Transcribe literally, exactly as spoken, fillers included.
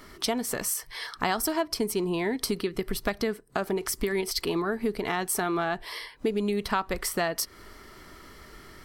Genesis. I also have Tinsian here to give the perspective of an experienced gamer who can add some uh, maybe new topics that